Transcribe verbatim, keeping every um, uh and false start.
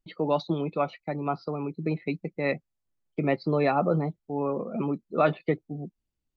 que eu gosto muito, eu acho que a animação é muito bem feita, que é Kimetsu no Yaiba, né? Tipo, é muito, eu acho que é tipo,